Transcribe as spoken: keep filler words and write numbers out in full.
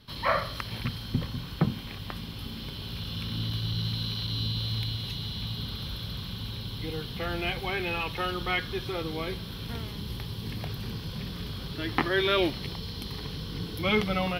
Get her to turn that way, and then I'll turn her back this other way. Takes very little movement on that.